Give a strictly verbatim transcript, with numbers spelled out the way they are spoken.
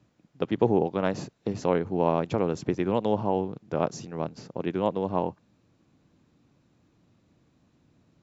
the people who organize eh sorry who are in charge of the space, they do not know how the art scene runs, or they do not know how